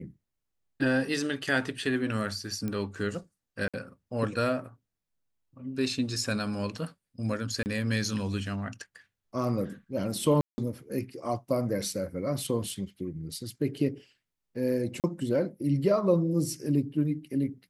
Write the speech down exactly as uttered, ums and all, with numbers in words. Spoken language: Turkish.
Ee, İzmir Katip Çelebi Üniversitesi'nde okuyorum. Ee, Orada beşinci senem oldu. Umarım seneye mezun olacağım artık. Anladım. Yani son sınıf, ek, alttan dersler falan son sınıf durumundasınız. Peki e, çok güzel. İlgi alanınız elektronik, elektrik